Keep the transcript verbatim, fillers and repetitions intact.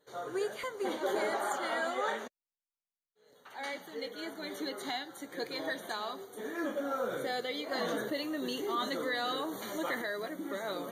We can be kids too. Alright, so Nikki is going to attempt to cook it herself. So there you go, she's putting the meat on the grill. Look at her, what a pro.